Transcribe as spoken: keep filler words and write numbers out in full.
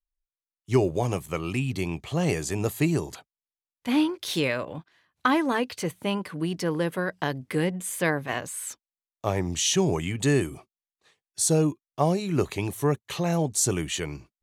You're one of the leading players in the field. Thank you. I like to think we deliver a good service. I'm sure you do. So, are you looking for a cloud solution?